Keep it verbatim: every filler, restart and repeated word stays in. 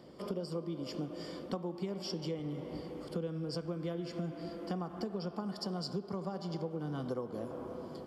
które zrobiliśmy. To był pierwszy dzień, w którym zagłębialiśmy temat tego, że Pan chce nas wyprowadzić w ogóle na drogę.